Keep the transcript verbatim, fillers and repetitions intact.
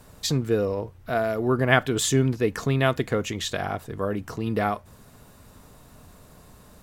Jacksonville, uh, we're going to have to assume that they clean out the coaching staff. They've already cleaned out